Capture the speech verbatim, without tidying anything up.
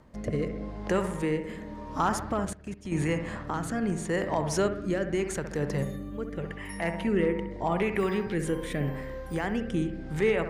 थे, तब वे आसपास की चीज़ें आसानी से ऑब्जर्व या देख सकते थे। मेथड एक्यूरेट ऑडिटरी परसेप्शन, यानी कि वे